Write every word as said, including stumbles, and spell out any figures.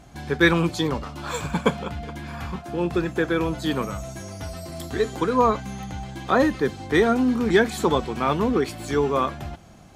ペペロンチーノだ本当にペペロンチーノだ。え、これはあえてペヤング焼きそばと名乗る必要が